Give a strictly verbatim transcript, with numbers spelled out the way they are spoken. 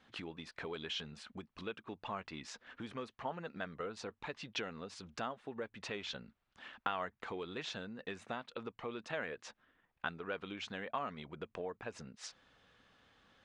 fuel these coalitions with political parties whose most prominent members are petty journalists of doubtful reputation. Our coalition is that of the proletariat and the revolutionary army with the poor peasants.